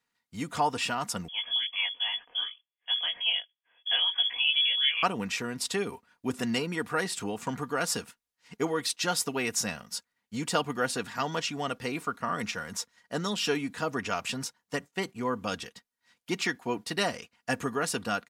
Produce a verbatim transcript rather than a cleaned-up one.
You call the shots on auto insurance too, with the Name Your Price tool from Progressive. It works just the way it sounds. You tell Progressive how much you want to pay for car insurance, and they'll show you coverage options that fit your budget. Get your quote today at Progressive dot